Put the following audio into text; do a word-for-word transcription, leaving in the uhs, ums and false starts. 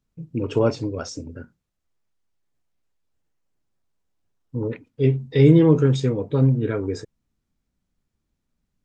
뭐 좋아지는 것 같습니다. 어, A- A님은 그럼 지금 어떤 일 하고 계세요?